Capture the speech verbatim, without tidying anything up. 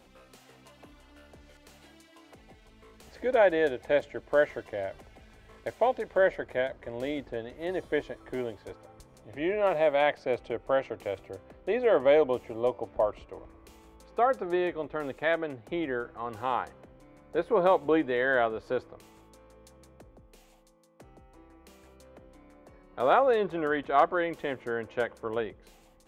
It's a good idea to test your pressure cap. A faulty pressure cap can lead to an inefficient cooling system. If you do not have access to a pressure tester, these are available at your local parts store. Start the vehicle and turn the cabin heater on high. This will help bleed the air out of the system. Allow the engine to reach operating temperature and check for leaks.